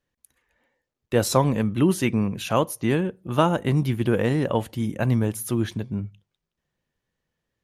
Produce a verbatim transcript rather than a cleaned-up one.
Der Song im bluesigen Shout-Stil war individuell auf die Animals zugeschnitten.